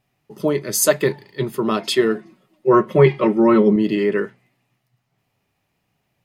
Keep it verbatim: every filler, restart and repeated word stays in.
Appoint a second informateur, or appoint a royal mediator.